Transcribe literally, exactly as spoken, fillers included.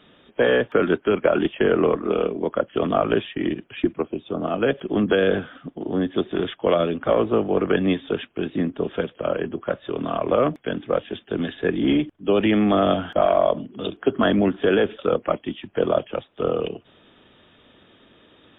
pe fel de târg al liceelor vocaționale și, și profesionale, unde unitățile școlare în cauză vor veni să-și prezinte oferta educațională pentru aceste meserii. Dorim ca cât mai mulți elevi să participe la această